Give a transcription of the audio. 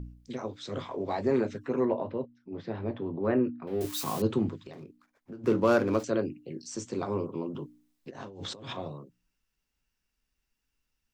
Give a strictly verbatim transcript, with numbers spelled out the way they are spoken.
لأ هو بصراحة وبعدين أنا فاكر له لقطات مساهمات وأجوان هو صعدتهم بط يعني ضد البايرن مثلًا الأسيست اللي عمله رونالدو، لأ هو بصراحة